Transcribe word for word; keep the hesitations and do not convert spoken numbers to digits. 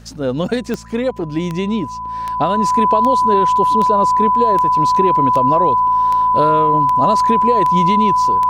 Но эти скрепы для единиц. Она не скрепоносная, что в смысле она скрепляет этими скрепами там народ. Она скрепляет единицы.